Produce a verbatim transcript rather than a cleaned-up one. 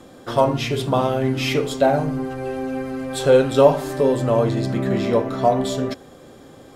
Conscious mind shuts down, turns off those noises because you're concentrating